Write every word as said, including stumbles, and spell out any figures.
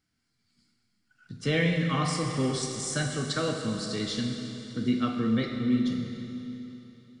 Batarian also hosts the central telephone station for the Upper Mitt region.